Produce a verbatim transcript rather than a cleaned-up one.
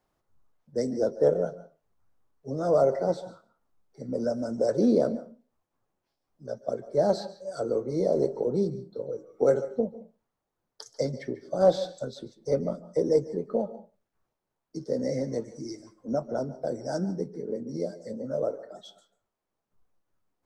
de Inglaterra una barcaza que me la mandarían, la parqueás a la orilla de Corinto, el puerto, enchufás al sistema eléctrico y tenés energía. Una planta grande que venía en una barcaza.